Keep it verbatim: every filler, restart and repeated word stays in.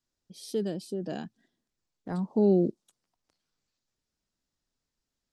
是的，是的。然后